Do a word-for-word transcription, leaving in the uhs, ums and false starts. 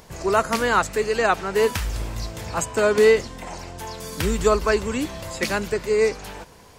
কোলাখামে আসতে গেলে আপনাদের আসতে হবে নিউ জলপাইগুড়ি, সেখান থেকে